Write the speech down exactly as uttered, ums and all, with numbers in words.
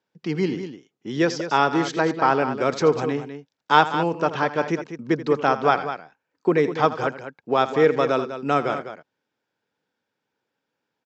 तिमीले यस आदेशलाई पालन गर्छौ भने आफ्नो तथाकथित विद्वताद्वारा कुनै थपघट वा फेरबदल नगर।